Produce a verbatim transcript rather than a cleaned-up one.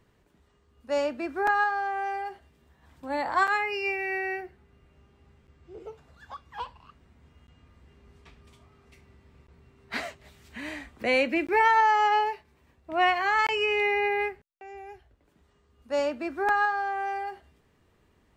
Baby bro, where are you? Baby bro, where are you? Baby bro.